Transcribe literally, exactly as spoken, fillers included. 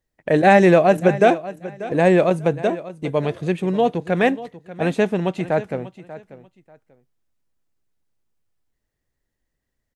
الاهلي لو اثبت ده الاهلي لو اثبت ده يبقى ما يتخصمش من نقط، وكمان انا شايف ان الماتش يتعاد كمان.